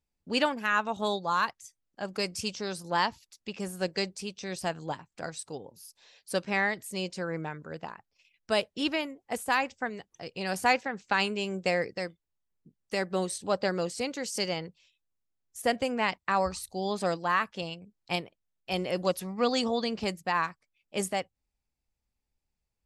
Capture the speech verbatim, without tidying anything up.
we don't have a whole lot of good teachers left because the good teachers have left our schools. So parents need to remember that. But even aside from, you know, aside from finding their, their, their most, what they're most interested in, something that our schools are lacking and, and what's really holding kids back is that